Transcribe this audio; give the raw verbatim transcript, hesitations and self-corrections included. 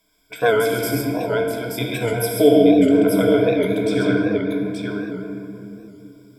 Transform into a material.